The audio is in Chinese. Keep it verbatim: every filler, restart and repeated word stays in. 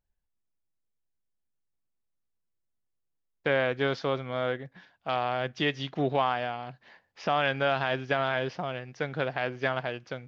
对，就是说什么啊、阶级固化呀，商人的孩子将来还是商人，政客的孩子将来还是政